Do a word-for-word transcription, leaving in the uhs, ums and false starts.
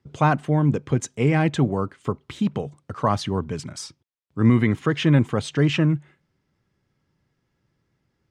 a platform that puts A I to work for people across your business, removing friction and frustration,